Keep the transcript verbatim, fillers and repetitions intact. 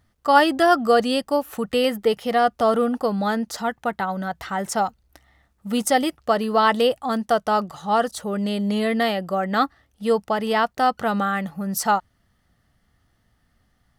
कैद गरिएको फुटेज देखेर तरुणको मन छट्पटाउन थाल्छ। विचलित परिवारले अन्ततः घर छोड्ने निर्णय गर्न यो पर्याप्त प्रमाण हुन्छ।